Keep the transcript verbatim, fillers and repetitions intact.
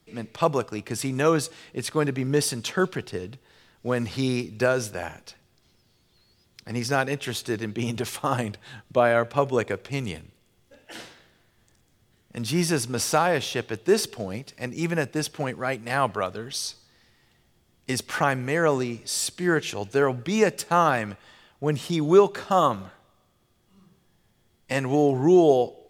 statement publicly because he knows it's going to be misinterpreted when he does that. And he's not interested in being defined by our public opinion. And Jesus' messiahship at this point, and even at this point right now, brothers, is primarily spiritual. There will be a time when he will come and will rule